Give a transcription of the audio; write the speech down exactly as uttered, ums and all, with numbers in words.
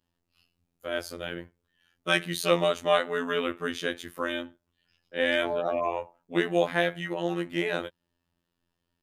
Fascinating. Thank you so much, Mike. We really appreciate you, friend. And All right. uh, we will have you on again.